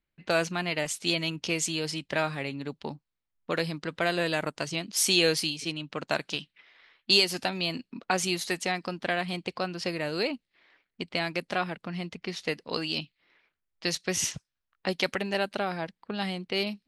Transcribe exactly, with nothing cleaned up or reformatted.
De todas maneras, tienen que sí o sí trabajar en grupo. Por ejemplo, para lo de la rotación, sí o sí, sin importar qué. Y eso también, así usted se va a encontrar a gente cuando se gradúe y tenga que trabajar con gente que usted odie. Entonces, pues, hay que aprender a trabajar con la gente